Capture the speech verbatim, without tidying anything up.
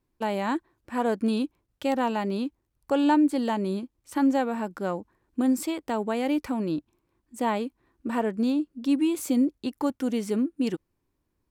लाया भारतनि केरालानि क'ल्लाम जिल्लानि सानजा बाहागोआव मोनसे दावबायारि थावनि, जाय भारतनि गिबिसिन इक'टुरिज्म मिरु।